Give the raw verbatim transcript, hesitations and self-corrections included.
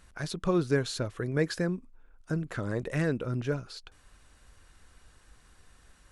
I suppose their suffering makes them unkind and unjust.